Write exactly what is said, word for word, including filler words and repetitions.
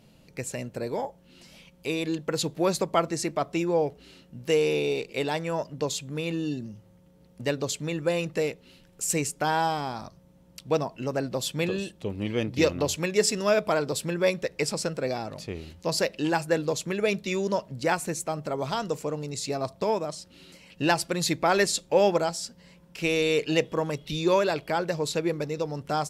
que se entregó. El presupuesto participativo del año dos mil, del dos mil veinte se está, bueno, lo del dos mil, dos mil veintiuno. dos mil diecinueve para el dos mil veinte, esas se entregaron. Sí. Entonces, las del dos mil veintiuno ya se están trabajando, fueron iniciadas todas. Las principales obras que le prometió el alcalde José Bienvenido Montaz